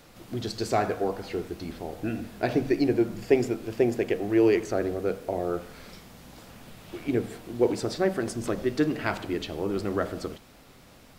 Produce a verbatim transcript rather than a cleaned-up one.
we just decide that orchestra is the default. Mm. I think that, you know, the things that the things that get really exciting with it are, you know, what we saw tonight, for instance, like it didn't have to be a cello. There was no reference of